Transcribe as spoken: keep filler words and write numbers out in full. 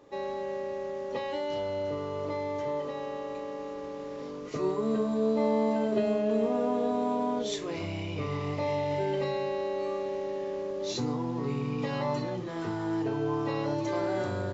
父母睡夜 slowly on another one.